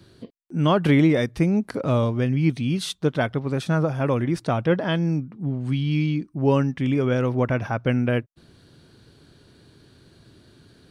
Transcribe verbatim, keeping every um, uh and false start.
Not really. I think uh, when we reached, the tractor procession had already started, and we weren't really aware of what had happened at